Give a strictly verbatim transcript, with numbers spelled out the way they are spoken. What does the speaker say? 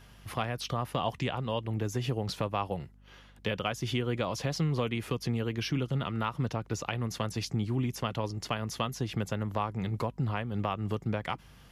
Freiheitsstrafe auch die Anordnung der Sicherungsverwahrung. Der dreißigjährige aus Hessen soll die vierzehnjährige Schülerin am Nachmittag des einundzwanzigsten Juli zweitausendzweiundzwanzig mit seinem Wagen in Gottenheim in Baden-Württemberg ab.